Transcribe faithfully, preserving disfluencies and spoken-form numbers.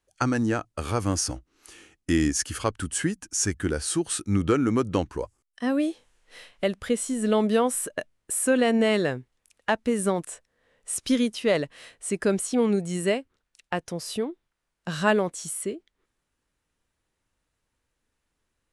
Amania Ravincent. Et ce qui frappe tout de suite, c'est que la source nous donne le mode d'emploi. Ah oui, elle précise l'ambiance solennelle, apaisante, spirituelle. C'est comme si on nous disait « Attention, ralentissez ».